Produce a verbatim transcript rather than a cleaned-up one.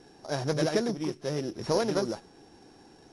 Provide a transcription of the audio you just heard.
احنا بنتكلم يستاهل ثواني بس